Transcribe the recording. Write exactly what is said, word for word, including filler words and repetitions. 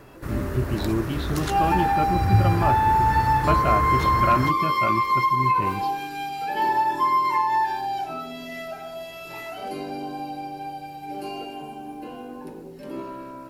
Episodi sono storie per lo più drammatiche, basate su drammi teatrali statunitensi.